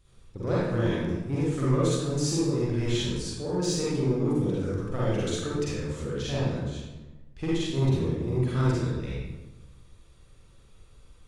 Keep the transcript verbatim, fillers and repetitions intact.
The blank ring, needed for most uncivil impatience or mistaking the movement of the proprietor's coattail for a challenge, pitched into it incontinently.